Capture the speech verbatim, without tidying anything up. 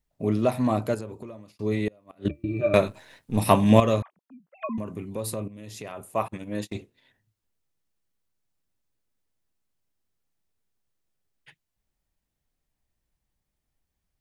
واللحمة كذا باكلها مشوية، مقلية، محمرة، محمر بالبصل ماشي، على الفحم ماشي.